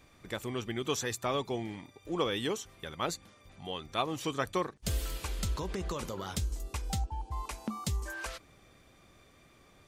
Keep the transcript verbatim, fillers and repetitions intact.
que hace unos minutos he estado con uno de ellos y además montado en su tractor. COPE Córdoba.